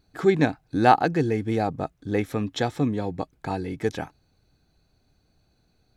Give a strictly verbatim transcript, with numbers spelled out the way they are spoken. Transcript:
ꯑꯩꯈꯣꯏꯅ ꯂꯥꯛꯑꯒ ꯂꯩꯕ ꯌꯥꯕ ꯂꯩꯐꯝ ꯆꯥꯐꯝ ꯌꯥꯎꯕ ꯀꯥ ꯂꯩꯒꯗ꯭ꯔꯥ꯫